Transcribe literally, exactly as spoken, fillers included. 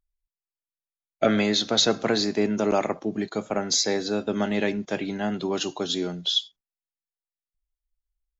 A més va ser president de la República Francesa de manera interina en dues ocasions.